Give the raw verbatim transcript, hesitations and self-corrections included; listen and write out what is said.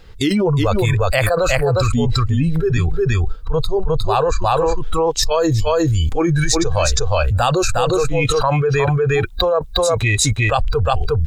এই অনুবাকের একাদশ মন্ত্রটি ঋগ্বেদেও বেদেও প্রথম প্রথম বারো বারো সূত্র ছয় ছয় দিয়ে পরিদৃষ্ট হয়। দ্বাদশ দ্বাদশ মন্ত্র সামবেদের উত্তরাপ্তরাকে প্রাপ্ত প্রাপ্ত